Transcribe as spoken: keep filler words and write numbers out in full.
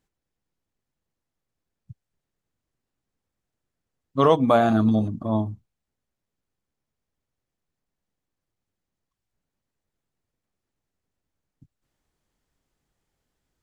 اوروبا يعني عموما اه.